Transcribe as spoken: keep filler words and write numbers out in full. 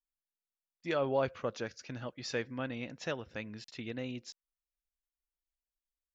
D I Y projects can help you save money and tailor things to your needs.